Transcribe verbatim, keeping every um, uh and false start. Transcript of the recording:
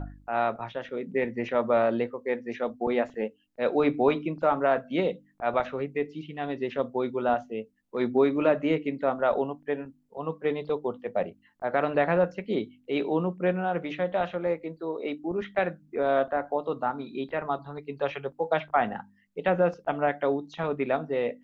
আহ, ভাষা শহীদদের যেসব আহ, লেখকের যেসব বই আছে, আহ, ওই বই কিন্তু আমরা দিয়ে, আহ, বা শহীদদের চিঠি নামে যেসব বইগুলা আছে, ওই বইগুলা দিয়ে কিন্তু আমরা অনুপ্রেরণ অনুপ্রাণিত করতে পারি। আহ, কারণ দেখা যাচ্ছে কি, এই অনুপ্রেরণার বিষয়টা আসলে কিন্তু এই পুরস্কার আহ, টা কত দামি এইটার মাধ্যমে কিন্তু আসলে প্রকাশ পায় না। এটা জাস্ট আমরা একটা উৎসাহ দিলাম যে